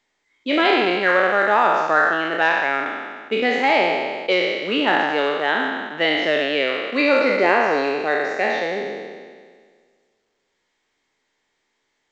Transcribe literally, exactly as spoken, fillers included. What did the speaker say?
You might even hear one of our dogs barking in the background. Because hey, if we have to deal with them, then so do you. We hope to dazzle you with our discussion.